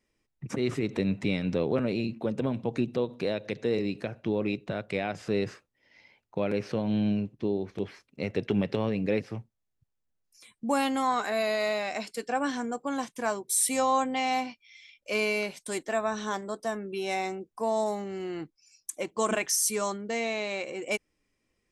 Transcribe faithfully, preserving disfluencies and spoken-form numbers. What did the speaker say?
Sí, sí, te entiendo. Bueno, y cuéntame un poquito qué, a qué te dedicas tú ahorita, qué haces, cuáles son tus, tus, este, tus métodos de ingreso. Bueno, eh, estoy trabajando con las traducciones, eh, estoy trabajando también con eh, corrección de